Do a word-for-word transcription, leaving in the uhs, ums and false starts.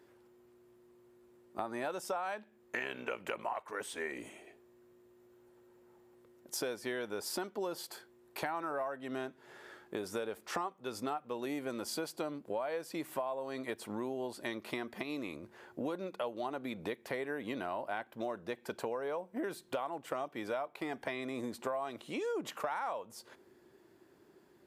On the other side, end of democracy. It says here, the simplest counter-argument is that if Trump does not believe in the system, why is he following its rules and campaigning? Wouldn't a wannabe dictator, you know, act more dictatorial? Here's Donald Trump. He's out campaigning. He's drawing huge crowds.